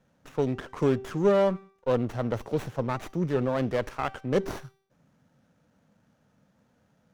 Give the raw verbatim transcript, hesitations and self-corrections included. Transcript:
Funk Kultur und haben das große Format Studio neun, der Tag mit.